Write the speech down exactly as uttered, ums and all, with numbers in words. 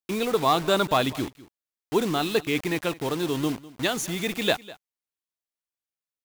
നിങ്ങളുടെ വാഗ്ദാനം പാലിക്കൂ. ഒരു നല്ല കേക്കിനേക്കാൾ കുറഞ്ഞതൊന്നും ഞാൻ സ്വീകരിക്കില്ല.